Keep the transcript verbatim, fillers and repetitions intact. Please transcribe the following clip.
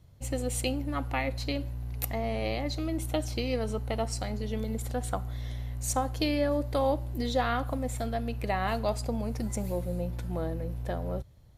assim na parte é, administrativa, as operações de administração. Só que eu tô já começando a migrar, gosto muito de desenvolvimento humano, então eu